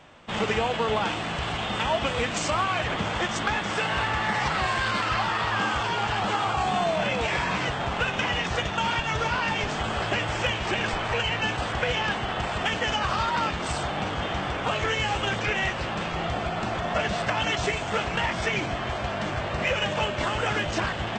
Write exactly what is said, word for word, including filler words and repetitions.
For the overlap. Alba inside. It's Messi! Oh! Again! The medicine man arrives and sends his flaming spear into the hearts of Real Madrid. Astonishing from Messi. Beautiful counter-attack.